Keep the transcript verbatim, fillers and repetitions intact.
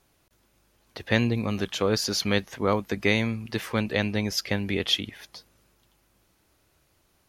Depending on the choices made throughout the game, different endings can be achieved.